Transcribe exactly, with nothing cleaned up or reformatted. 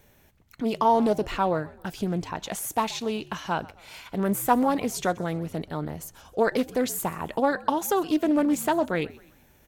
We all know the power of human touch, especially a hug. And when someone is struggling with an illness, or if they're sad, or also even when we celebrate,